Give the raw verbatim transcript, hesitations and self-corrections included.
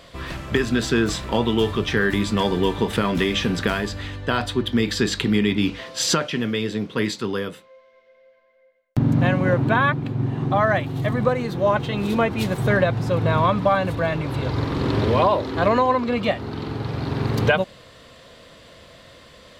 Businesses, all the local charities and all the local foundations, guys. That's what makes this community such an amazing place to live. And we're back. All right, everybody is watching. You might be the third episode now. I'm buying a brand new vehicle. Wow. I don't know what I'm gonna get. Def